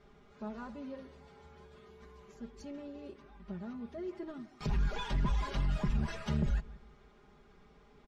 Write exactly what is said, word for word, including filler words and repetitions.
बड़ा भी है, सच्ची में ये बड़ा होता है इतना?